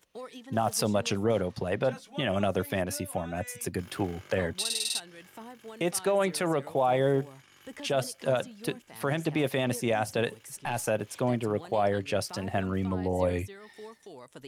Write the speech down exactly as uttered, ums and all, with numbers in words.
Or even not so much in Rotoplay, but, you know, in other fantasy formats, it's a good tool there. It's going to require just uh, to, for him to be a fantasy asset, asset, it's going to require Justin Henry Malloy